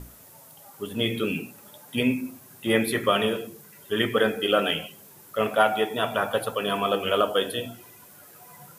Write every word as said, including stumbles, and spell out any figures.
उजनीतून तीन T M C पाणी रेलीपर्यंत दिला नाही, कारण का देत नाही? आपल्या हक्काचं पाणी आम्हाला मिळायला पाहिजे.